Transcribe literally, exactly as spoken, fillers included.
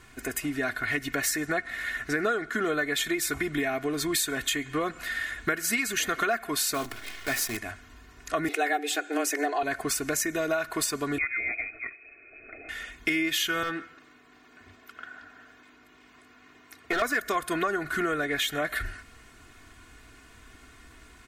hívják a hegyi beszédnek. Ez egy nagyon különleges rész a Bibliából, az Új Szövetségből, mert ez Jézusnak a leghosszabb beszéde. Amit legalábbis valószínűleg nem a leghosszabb beszéde, a leghosszabb, amit... És um, én azért tartom nagyon különlegesnek,